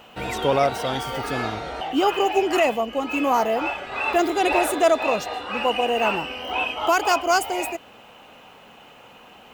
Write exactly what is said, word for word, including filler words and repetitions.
școlar sau instituțional. Eu propun grevă în continuare, pentru că ne consideră proști, după părerea mea. Partea proastă este